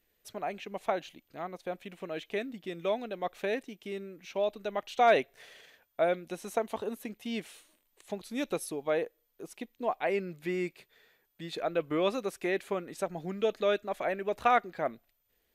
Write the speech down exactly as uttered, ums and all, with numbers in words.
dass man eigentlich immer falsch liegt. Ja? Das werden viele von euch kennen, die gehen Long und der Markt fällt, die gehen Short und der Markt steigt. Ähm, das ist einfach instinktiv, funktioniert das so, weil es gibt nur einen Weg, wie ich an der Börse das Geld von, ich sag mal, hundert Leuten auf einen übertragen kann.